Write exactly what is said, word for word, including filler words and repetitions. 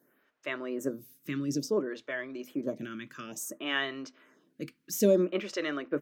families of families of soldiers bearing these huge economic costs. And like, so I'm interested in like,